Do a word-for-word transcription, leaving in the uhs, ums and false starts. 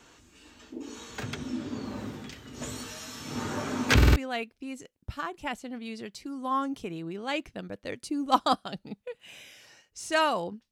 Be like, these podcast interviews are too long, Kitty. We like them, but they're too long. So